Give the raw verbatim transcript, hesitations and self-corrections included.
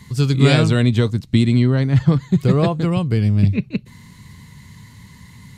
To the ground. Yeah, is there any joke that's beating you right now? They're all they're all beating me.